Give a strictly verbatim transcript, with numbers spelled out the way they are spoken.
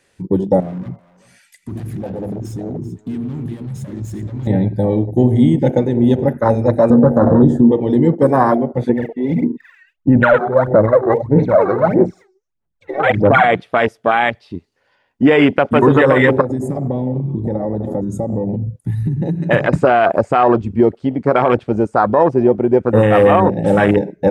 Não pôde dar aula, porque a filha dela nasceu e eu não vi a mensagem às seis da manhã. Então eu corri da academia para casa, da casa para cá, tomei chuva, molhei meu pé na água para chegar aqui e dar o cara na porta fechada. Mas faz parte, faz parte. E aí, tá fazendo... Hoje ela ia fazer sabão, porque era aula de fazer sabão. Essa, essa aula de bioquímica era aula de fazer sabão? Vocês iam aprender a fazer é, sabão? Ela ia,